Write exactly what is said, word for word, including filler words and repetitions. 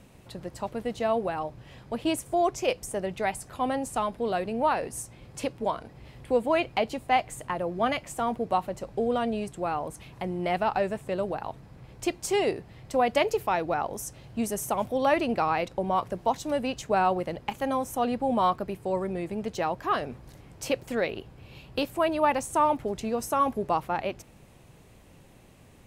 to the top of the gel well? Well, here's four tips that address common sample loading woes. Tip one, to avoid edge effects, add a one x sample buffer to all unused wells and never overfill a well. Tip two, to identify wells, use a sample loading guide or mark the bottom of each well with an ethanol-soluble marker before removing the gel comb. Tip three, if when you add a sample to your sample buffer, it